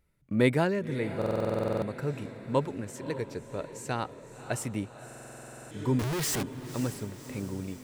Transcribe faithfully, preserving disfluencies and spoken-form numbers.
ꯃꯦꯘꯥꯂꯌꯥꯗ ꯂꯩꯕ ꯃꯈꯜꯒꯤ ꯃꯕꯨꯛꯅ ꯁꯤꯠꯂꯒ ꯆꯠꯄ ꯁꯥ ꯑꯁꯤꯗꯤ ꯒꯨꯝꯚꯤꯔꯁꯤꯡ ꯑꯃꯁꯨꯡ ꯊꯦꯡꯒꯨꯅꯤ꯫